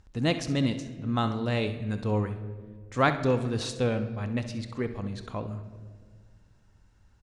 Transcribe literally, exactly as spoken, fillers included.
The next minute the man lay in the dory, dragged over the stern by Nettie's grip on his collar.